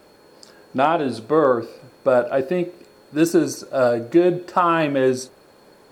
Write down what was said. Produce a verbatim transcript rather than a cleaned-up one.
not his birth, but I think this is a good time as